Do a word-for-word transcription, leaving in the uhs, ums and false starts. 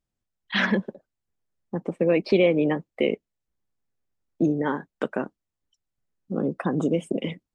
あとすごい綺麗になっていいなとか、そういう感じですね。